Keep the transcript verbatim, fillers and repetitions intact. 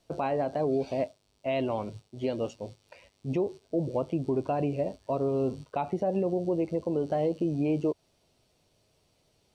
पाया जाता है वो है एलॉन। जी हाँ दोस्तों, जो वो बहुत ही गुणकारी है और काफ़ी सारे लोगों को देखने को मिलता है कि ये जो